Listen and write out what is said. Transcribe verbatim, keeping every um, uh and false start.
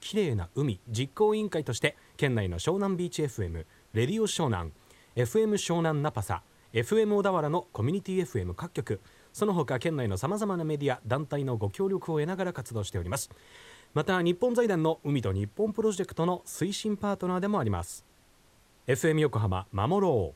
綺麗な海実行委員会として県内の湘南ビーチ エフエム、レディオ湘南、エフエム 湘南ナパサ、エフエム 小田原のコミュニティ エフエム 各局、その他県内のさまざまなメディア団体のご協力を得ながら活動しております。また日本財団の海と日本プロジェクトの推進パートナーでもあります。 エフエム 横浜守ろう